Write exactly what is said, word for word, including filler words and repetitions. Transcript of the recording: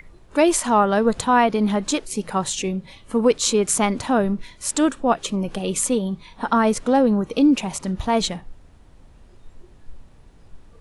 Grace Harlow, attired in her gypsy costume, for which she had sent home, stood watching the gay scene, her eyes glowing with interest and pleasure.